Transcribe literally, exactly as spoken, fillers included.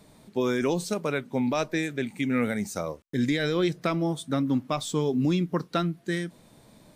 poderosa para el combate del crimen organizado. El día de hoy estamos dando un paso muy importante